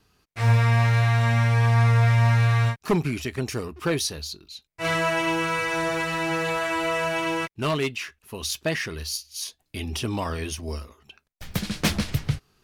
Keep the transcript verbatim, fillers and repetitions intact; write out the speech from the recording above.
Computer-controlled processors. Knowledge for specialists in tomorrow's world.